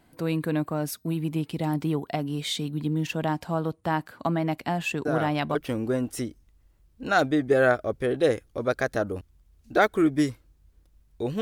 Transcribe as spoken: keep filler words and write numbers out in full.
Önök az Újvidéki Rádió egészségügyi műsorát hallották, amelynek első órájában